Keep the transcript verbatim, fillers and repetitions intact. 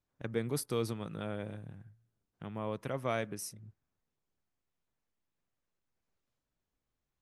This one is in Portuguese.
É bem gostoso, mano. É, é uma outra vibe, assim.